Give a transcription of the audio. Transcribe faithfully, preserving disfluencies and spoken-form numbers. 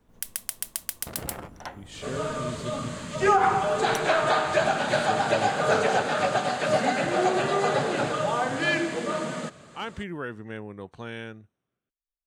We share music. I'm Peter Ravenman with no plan.